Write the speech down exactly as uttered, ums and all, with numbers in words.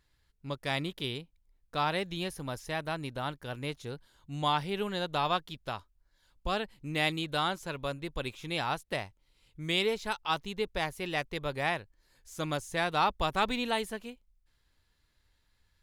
मकैनिकें कारै दियें समस्याएं दा निदान करने च माहिर होने दा दाह्‌वा कीता पर नैनिदान सरबंधी परीक्षणें आस्तै मेरे शा अति दे पैसे लैते बगैर समस्या दा पता बी नेईं लाई सके?